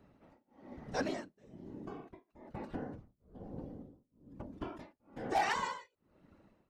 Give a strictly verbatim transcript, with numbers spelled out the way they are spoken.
Teniente.